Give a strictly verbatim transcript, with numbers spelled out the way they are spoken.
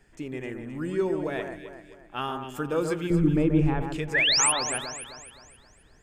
in a real way. Um, for those of you who maybe have kids at college, I